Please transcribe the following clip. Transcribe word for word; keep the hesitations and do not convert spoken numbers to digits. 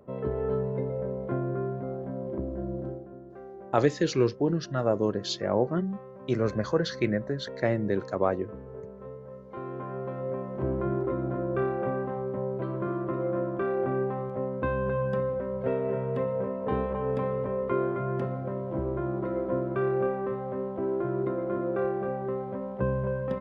A veces los buenos nadadores se ahogan y los mejores jinetes caen del caballo.